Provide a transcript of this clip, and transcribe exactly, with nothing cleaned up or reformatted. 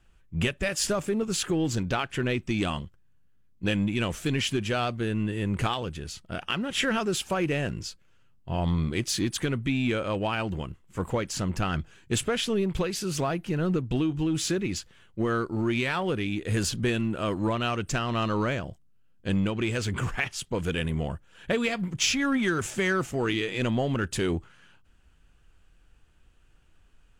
Get that stuff into the schools, indoctrinate the young. Then, you know, finish the job in, in colleges. I'm not sure how this fight ends. Um, it's it's going to be a, a wild one for quite some time, especially in places like, you know, the blue, blue cities where reality has been uh, run out of town on a rail and nobody has a grasp of it anymore. Hey, we have cheerier fare for you in a moment or two.